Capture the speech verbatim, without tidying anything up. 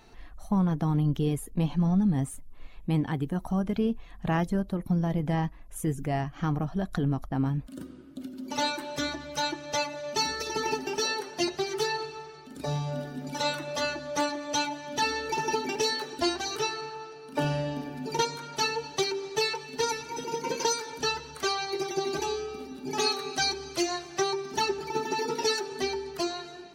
Xonadoningiz mehmonimiz. Men Adiba Qodiri radio to'lqinlarida sizga hamrohlik qilmoqdaman.